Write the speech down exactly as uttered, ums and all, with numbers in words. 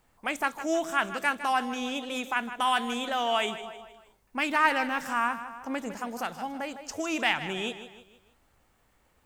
ไม่สักครู่ค่ะต้องการตอนนี้รีฟันตอนนี้เลยไม่ได้แล้วนะคะทำไมถึงทำความสะอาดห้องได้ชุยแบบนี้